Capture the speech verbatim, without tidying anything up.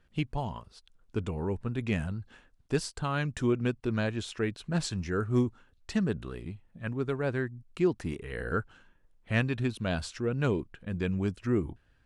He paused. The door opened again, this time to admit the magistrate's messenger, who, timidly, and with a rather guilty air, handed his master a note and then withdrew.